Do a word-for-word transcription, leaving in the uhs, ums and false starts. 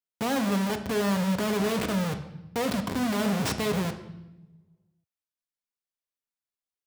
Baldwin looked around and got away from me. Felt a cool arm in his favor.